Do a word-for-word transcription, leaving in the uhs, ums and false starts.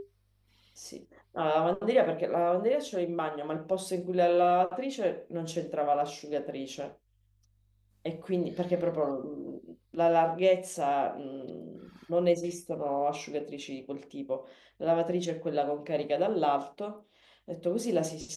Sì, no, la lavanderia perché la lavanderia ce l'ho in bagno, ma il posto in cui la lavatrice non c'entrava l'asciugatrice. E quindi, perché proprio mh, la larghezza, mh, non esistono asciugatrici di quel tipo. La lavatrice è quella con carica dall'alto. Ho detto così la si